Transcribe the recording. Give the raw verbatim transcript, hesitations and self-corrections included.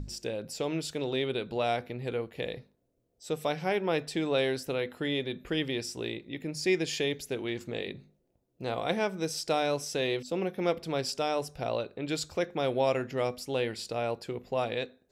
instead. So I'm just going to leave it at black and hit OK. So if I hide my two layers that I created previously, you can see the shapes that we've made. Now I have this style saved, so I'm going to come up to my styles palette and just click my water drops layer style to apply it.